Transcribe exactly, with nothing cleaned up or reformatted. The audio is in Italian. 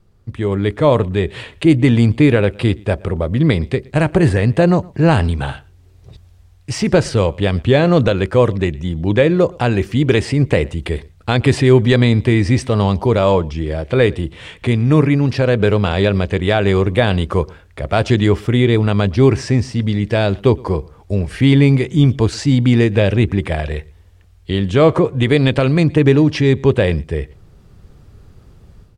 Le corde, che dell'intera racchetta probabilmente rappresentano l'anima. Si passò pian piano dalle corde di budello alle fibre sintetiche, anche se ovviamente esistono ancora oggi atleti che non rinuncerebbero mai al materiale organico, capace di offrire una maggior sensibilità al tocco, un feeling impossibile da replicare. Il gioco divenne talmente veloce e potente